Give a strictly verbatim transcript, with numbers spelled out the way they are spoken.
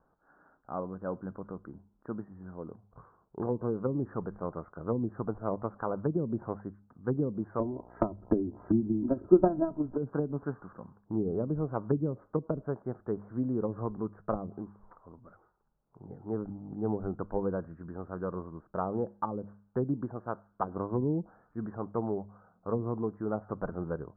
Alebo ťa úplne potopí. Čo by si si zvolil? No to je veľmi všeobecná otázka. Veľmi všeobecná otázka, ale vedel by som si, vedel by som sa v tej chvíli... Tak skúšaj nejakú strednú cestu v tom. Nie, ja by som sa vedel sto percent v tej chvíli rozhodnúť správne. Nie, ne, nemôžem to povedať, že by som sa vedel rozhodnúť správne, ale vtedy by som sa tak rozhodol, že by som tomu rozhodnutiu na sto percent veril.